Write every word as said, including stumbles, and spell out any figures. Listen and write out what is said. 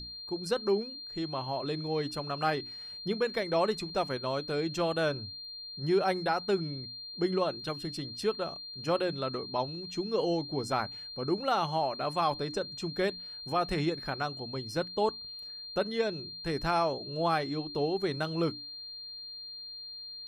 cũng rất đúng khi mà họ lên ngôi trong năm nay. Nhưng bên cạnh đó thì chúng ta phải nói tới Jordan. Như anh đã từng bình luận trong chương trình trước đó, Jordan là đội bóng trúng ngựa ô của giải và đúng là họ đã vào tới trận chung kết và thể hiện khả năng của mình rất tốt. Tất nhiên, thể thao ngoài yếu tố về năng lực